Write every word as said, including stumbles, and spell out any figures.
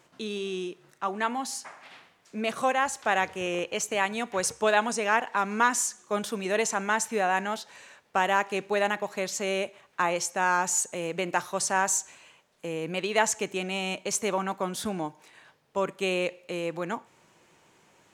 y aunamos mejoras para que este año pues, podamos llegar a más consumidores, a más ciudadanos, para que puedan acogerse a estas eh, ventajosas eh, medidas que tiene este bono consumo. Porque, eh, bueno,